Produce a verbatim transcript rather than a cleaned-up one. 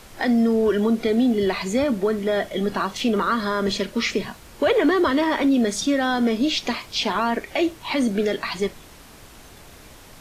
أنه المنتمين للأحزاب ولا المتعاطفين معها ما شاركوش فيها، وإنما معناها أني مسيرة ما هيش تحت شعار أي حزب من الأحزاب.